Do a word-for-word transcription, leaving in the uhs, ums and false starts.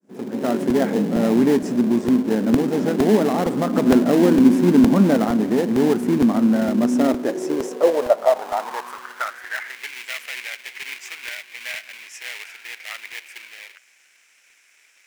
قطاع الفلاحي ولاية سيدي بوزيد نموذجا، وهو العارض ما قبل الأول لفيلم هن العاملات، اللي هو الفيلم عن مسار تأسيس أول نقابة العاملات في القطاع الفلاحي، بالإضافة إلى تكريم سلة من النساء والفتيات العاملات في